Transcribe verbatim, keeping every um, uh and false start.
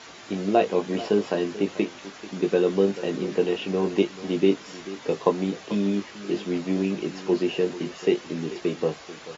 In light of recent scientific developments and international de- debates, the committee is reviewing its position, it said in its paper.